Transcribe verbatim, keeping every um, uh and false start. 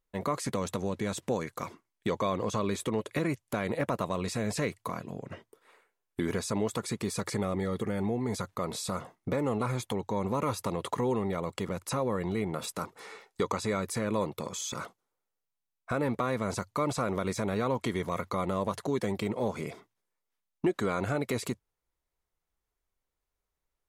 kaksitoistavuotias poika, joka on osallistunut erittäin epätavalliseen seikkailuun. Yhdessä mustaksi kissaksi naamioituneen mumminsa kanssa Ben on lähestulkoon varastanut kruununjalokivet Towerin linnasta, joka sijaitsee Lontoossa. Hänen päivänsä kansainvälisenä jalokivivarkaana ovat kuitenkin ohi. Nykyään hän keskittyy